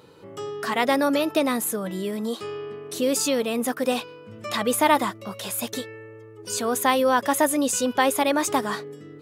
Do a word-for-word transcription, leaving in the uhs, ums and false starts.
体のメンテナンスを理由にきゅう週連続で旅サラダを欠席。詳細を明かさずに心配されましたが、